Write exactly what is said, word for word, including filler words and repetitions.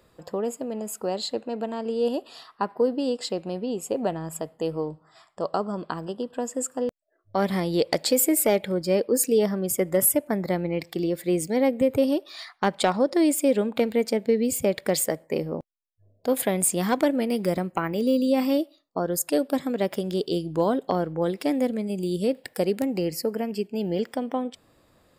थोड़े से मैंने स्क्वायर शेप में बना लिए हैं, आप कोई भी एक शेप में भी इसे बना सकते हो। तो अब हम आगे की प्रोसेस कर और हाँ, ये अच्छे से सेट हो जाए उसलिए हम इसे दस से पंद्रह मिनट के लिए फ्रीज में रख देते हैं। आप चाहो तो इसे रूम टेम्परेचर पे भी सेट कर सकते हो। तो फ्रेंड्स, यहाँ पर मैंने गर्म पानी ले लिया है और उसके ऊपर हम रखेंगे एक बॉल और बॉल के अंदर मैंने ली है करीबन डेढ़ सौ ग्राम जितनी मिल्क कंपाउंड।